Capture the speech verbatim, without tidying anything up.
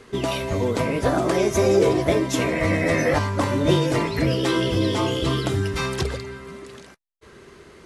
Oh, there's always an adventure up on Laser Creek.